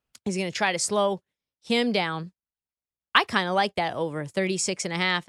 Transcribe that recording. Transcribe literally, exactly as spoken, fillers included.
He's going to try to slow him down. I kind of like that over thirty-six and a half.